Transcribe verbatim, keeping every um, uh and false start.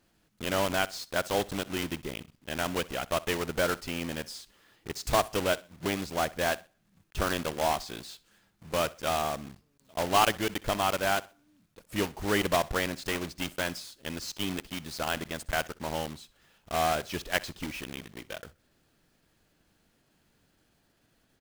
You know, and that's that's ultimately the game. And I'm with you. I thought they were the better team, and it's it's tough to let wins like that turn into losses. But um, a lot of good to come out of that. I feel great about Brandon Staley's defense and the scheme that he designed against Patrick Mahomes. Uh, it's just execution needed to be better.